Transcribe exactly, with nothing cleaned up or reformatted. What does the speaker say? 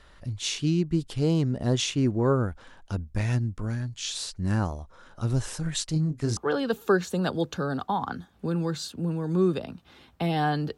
and she became, as she were, a band-branch snell of a thirsting gazelle. Really the first thing that will turn on when we're when we're moving. And